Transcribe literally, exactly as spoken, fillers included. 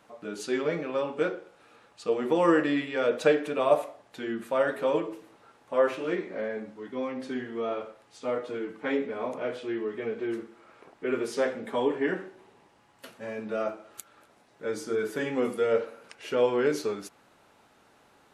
the ceiling a little bit. So we've already uh, taped it off to fire code partially, and we're going to uh, start to paint now. Actually, we're going to do a bit of a second coat here, and uh, as the theme of the show is, so